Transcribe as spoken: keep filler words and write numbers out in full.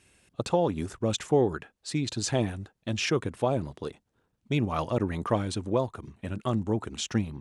A tall youth rushed forward, seized his hand, and shook it violently, meanwhile uttering cries of welcome in an unbroken stream.